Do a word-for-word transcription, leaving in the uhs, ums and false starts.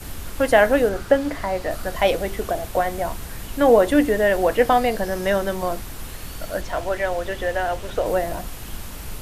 或者假如说有的灯开着，那他也会去把它关掉。那我就觉得我这方面可能没有那么呃强迫症，我就觉得无所谓了。